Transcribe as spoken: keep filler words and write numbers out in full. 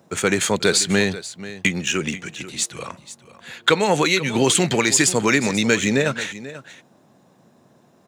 Fallait fantasmer une jolie petite histoire. Comment envoyer du gros son pour laisser s'envoler mon imaginaire ?